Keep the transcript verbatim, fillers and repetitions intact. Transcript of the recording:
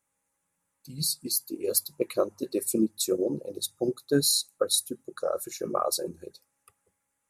Dies ist die erste bekannte Definition eines Punktes als typographische Maßeinheit.